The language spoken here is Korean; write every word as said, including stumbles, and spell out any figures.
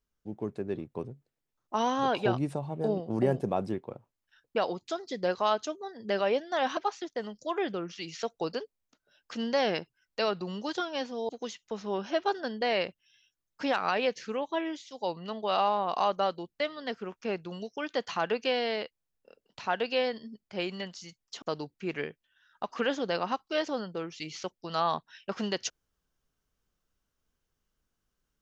물걸 때들이 있거든. 그래서 아, 야, 거기서 하면 어, 어. 우리한테 맞을 거야. 야, 어쩐지 내가 저번, 내가 옛날에 해봤을 때는 골을 넣을 수 있었거든? 근데 내가 농구장에서 보고 싶어서 해봤는데 그냥 아예 들어갈 수가 없는 거야. 아, 나 너 때문에 그렇게 농구 골대 다르게, 다르게 돼 있는지 쳤다, 높이를. 아, 그래서 내가 학교에서는 넣을 수 있었구나. 야, 근데